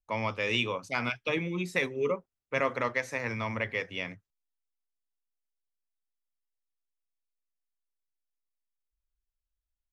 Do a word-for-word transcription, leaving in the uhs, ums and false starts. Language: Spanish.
como te digo. O sea, no estoy muy seguro, pero creo que ese es el nombre que tiene.